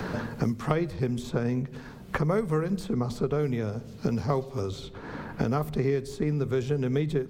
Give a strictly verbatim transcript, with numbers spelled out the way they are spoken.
and prayed him, saying, "Come over into Macedonia and help us." And after he had seen the vision, immediately